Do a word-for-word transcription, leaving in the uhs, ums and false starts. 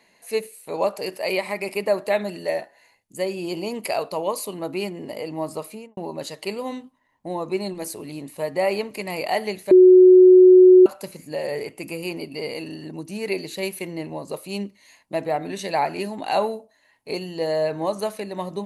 في وطأة أي حاجة كده وتعمل زي لينك أو تواصل ما بين الموظفين ومشاكلهم وما بين المسؤولين، فده يمكن هيقلل فعلا الضغط في الاتجاهين، ال- المدير اللي شايف إن الموظفين ما بيعملوش اللي عليهم، أو الموظف اللي مهضوم